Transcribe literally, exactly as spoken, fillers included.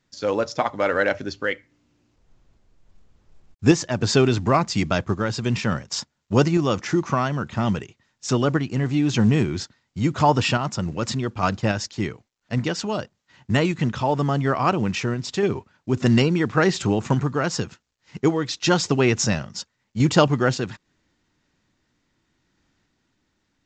So let's talk about it right after this break. This episode is brought to you by Progressive Insurance. Whether you love true crime or comedy, celebrity interviews or news, you call the shots on what's in your podcast queue. And guess what? Now you can call them on your auto insurance too with the Name Your Price tool from Progressive. It works just the way it sounds. You tell Progressive.